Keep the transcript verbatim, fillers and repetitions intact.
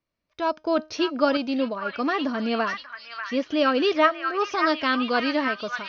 टपको ठिक गरिदिनु भएकोमा धन्यवाद। यसले अहिले राम्रोसँग काम गरिरहेको छ।